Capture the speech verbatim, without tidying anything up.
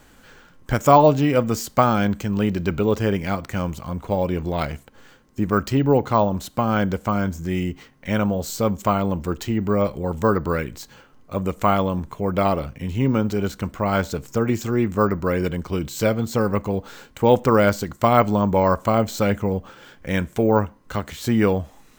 Pathology of the spine can lead to debilitating outcomes on quality of life. The vertebral column spine defines the animal's subphylum Vertebra or vertebrates of the phylum Chordata. In humans, it is comprised of thirty-three vertebrae that include seven cervical, twelve thoracic, five lumbar, five sacral, and four coccygeal